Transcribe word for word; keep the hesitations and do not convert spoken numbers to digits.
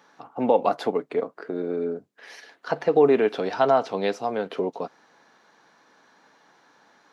한번 맞춰볼게요. 그 카테고리를 저희 하나 정해서 하면 좋을 것 같아요.